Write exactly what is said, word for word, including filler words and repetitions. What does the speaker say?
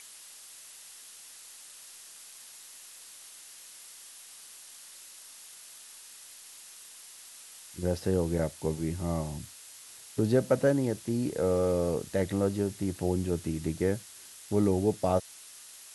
वैसे ही हो गया आपको भी, हाँ। तुझे पता नहीं, इतनी टेक्नोलॉजी होती, फ़ोन जो थी, ठीक है, वो लोगों पास